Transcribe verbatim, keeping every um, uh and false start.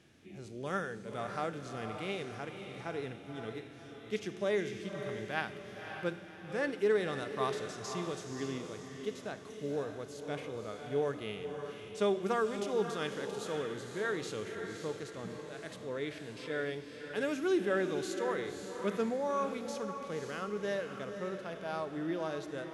has learned about how to design a game, how to how to you know get get your players and keep them coming back. But then iterate on that process and see what's really, like, get to that core of what's special about your game. So with our original design for Extrasolar, it was very social. We focused on exploration and sharing, and there was really very little story. But the more we sort of played around with it, we got a prototype out, we realized that